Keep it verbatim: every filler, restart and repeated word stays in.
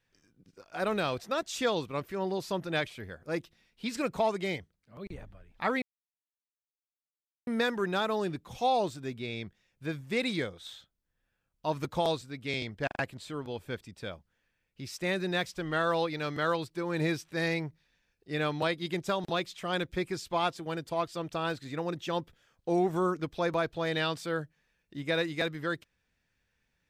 I don't know. It's not chills, but I'm feeling a little something extra here. Like, he's going to call the game. Oh, yeah, buddy. I remember not only the calls of the game, the videos of the calls of the game back in Super Bowl fifty-two. He's standing next to Merrill. You know, Merrill's doing his thing. You know, Mike, you can tell Mike's trying to pick his spots and when to talk sometimes because you don't want to jump over the play-by-play announcer. You got to you got to be very